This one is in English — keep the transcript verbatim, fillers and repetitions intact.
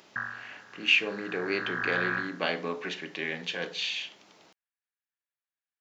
Please show me the way to Galilee Bible Presbyterian Church.